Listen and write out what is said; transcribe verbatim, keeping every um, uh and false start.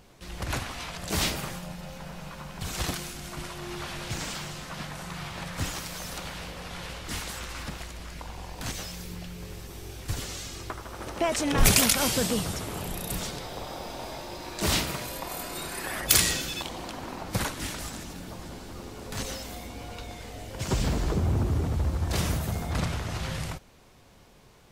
Patching myself up a bit.